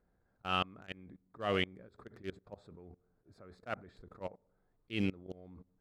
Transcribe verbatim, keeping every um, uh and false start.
um, and growing as quickly as possible. So establish the crop in the warm